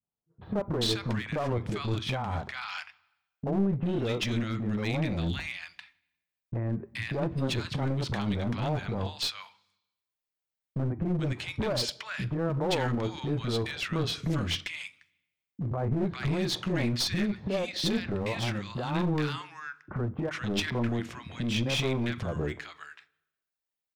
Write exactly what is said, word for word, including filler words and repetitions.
separated, separated from fellowship, from fellowship with, God. with God. Only Judah, Only Judah remained, remained in the land, and, and judgment, judgment was coming upon, upon them, them also. When the kingdom, when the kingdom split, split Jeroboam, Jeroboam was Israel's, was Israel's first, first king. king. By his, By great, his great sin, he set Israel, Israel on a downward, downward trajectory, trajectory from which, from which she never recovered. recovered.